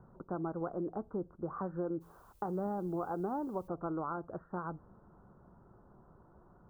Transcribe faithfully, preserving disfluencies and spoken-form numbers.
المؤتمر وإن أتت بحجم آلام وأمال وتطلعات الشعب